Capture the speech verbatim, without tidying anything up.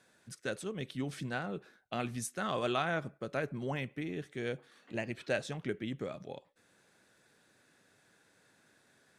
dictature, mais qui, au final, en le visitant, a l'air peut-être moins pire que la réputation que le pays peut avoir.